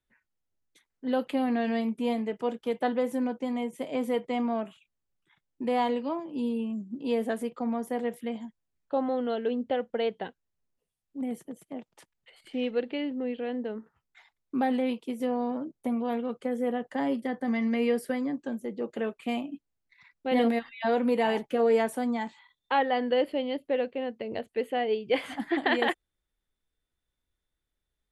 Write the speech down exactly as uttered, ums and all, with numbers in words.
lo que uno no entiende, porque tal vez uno tiene ese, ese temor de algo y, y es así como se refleja. Como uno lo interpreta. Eso es cierto. Sí, porque es muy random. Vale, Vicky, yo tengo algo que hacer acá y ya también me dio sueño, entonces yo creo que ya Bueno, me voy a dormir a ver qué voy a soñar. hablando de sueños, espero que no tengas pesadillas. Adiós.